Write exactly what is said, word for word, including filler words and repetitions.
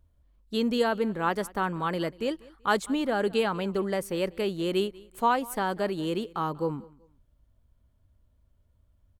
இந்தியாவின் ராஜஸ்தான் மாநிலத்தில் அஜ்மீர் அருகே அமைந்துள்ள செயற்கை ஏரி ஃபாய் சாகர் ஏரி ஆகும்.